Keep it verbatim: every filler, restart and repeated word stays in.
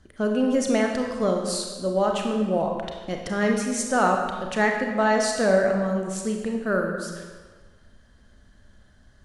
Hugging his mantle close, the watchman walked. At times he stopped, attracted by a stir among the sleeping herds,